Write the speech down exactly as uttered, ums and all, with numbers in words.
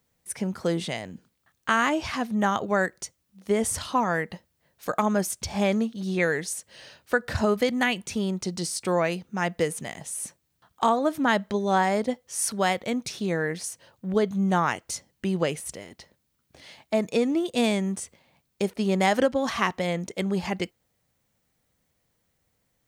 Conclusion. I have not worked this hard for almost ten years for covid nineteen to destroy my business. All of my blood, sweat, and tears would not be wasted. And in the end, if the inevitable happened and we had to